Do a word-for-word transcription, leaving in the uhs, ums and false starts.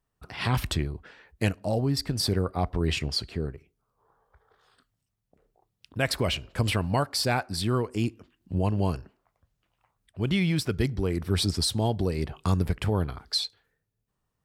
have to, and always consider operational security. Next question comes from Mark Sat zero eight one one. When do you use the big blade versus the small blade on the Victorinox?